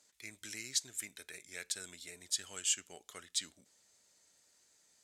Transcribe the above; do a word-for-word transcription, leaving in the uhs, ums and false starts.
Det er en blæsende vinterdag, jeg er taget med Janni til Høje Søborg Kollektivhus.